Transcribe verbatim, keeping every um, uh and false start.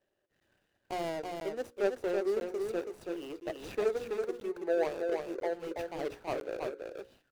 Um, in this book, there are really certain that surely he could do more, but he only tried harder.